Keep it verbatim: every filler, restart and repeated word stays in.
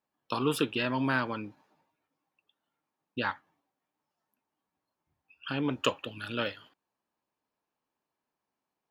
ตอนรู้สึกแย่มาก ๆ มัน อยาก ให้มันจบตรงนั้นเลยอะ